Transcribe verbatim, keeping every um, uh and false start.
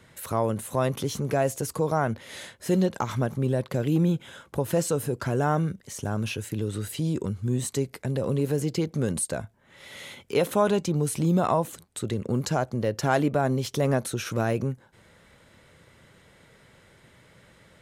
Frauenfreundlichen Geist des Koran, findet Ahmad Milad Karimi, Professor für Kalam, islamische Philosophie und Mystik an der Universität Münster. Er fordert die Muslime auf, zu den Untaten der Taliban nicht länger zu schweigen,